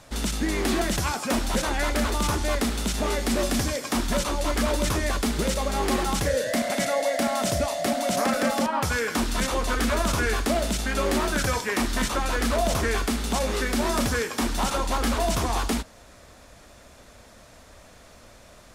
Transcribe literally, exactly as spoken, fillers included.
D J Asa, can I hear them on me? Five to six, you know we're going in. We're going on, going on, kid. And you know we're not stop doing right now. She wasn't learning. She don't want it, okay. She started talking. How she wants it. I don't want over.